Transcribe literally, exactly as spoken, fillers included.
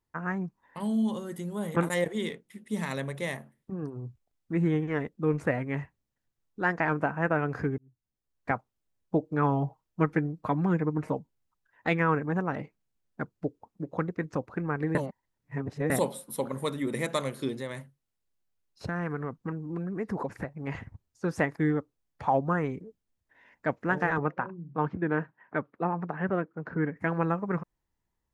ตายเอ้าเออจริงเว้ยมันอะไรอะพี่พี่พี่หาอะไรมาแก้อืมวิธีง่ายๆโดนแสงไงร่างกายอมตะให้ตอนกลางคืนกับปลุกเงามันเป็นความมืดแต่มันเป็นศพไอเงาเนี่ยไม่เท่าไหร่แบบปลุกบุคคลที่เป็นศพขึ้นมาเรื่อยๆให้มันใช้แสงศพศพมันควรจะอยู่ได้แค่ตอนกลางคืนใช่ไหมใช่มันแบบมันมันไม่ถูกกับแสงไงส่วนแสงคือแบบเผาไหม้กับร่าโอ้งกายอมตะลองคิดดูนะแบบเราอมตะให้ตอนกลางคืนกลางวันเราก็เป็น